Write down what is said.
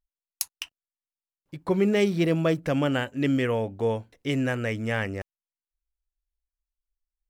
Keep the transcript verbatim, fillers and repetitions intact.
ikũmi na igĩrĩ maita mana nĩ mĩrongo ĩna na inyanya.